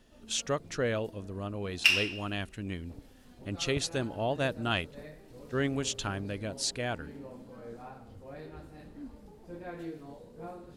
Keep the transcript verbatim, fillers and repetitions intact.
struck trail of the runaways late one afternoon and chased them all that night, during which time they got scattered.